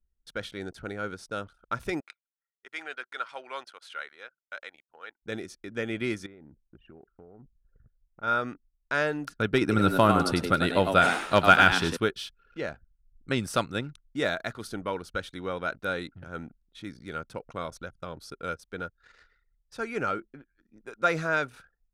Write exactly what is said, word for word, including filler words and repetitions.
especially in the twenty over stuff. I think if England are going to hold on to Australia at any point, then it's then it is in the short form. Um, and they beat them in the, the final T twenty of that of that Ashes, which yeah means something. Yeah, Eccleston bowled especially well that day. Um, she's you know top class left arm uh, spinner. So you know they have